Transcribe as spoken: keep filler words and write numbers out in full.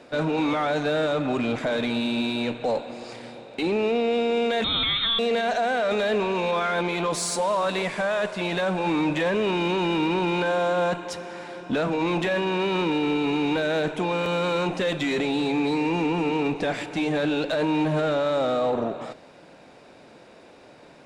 لهم عذاب الحريق إن الذين آمنوا وعملوا الصالحات لهم جنات لهم جنات تجري من تحتها الأنهار